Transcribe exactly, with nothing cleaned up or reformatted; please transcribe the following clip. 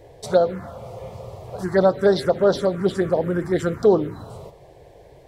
You cannot trace the person using the communication tool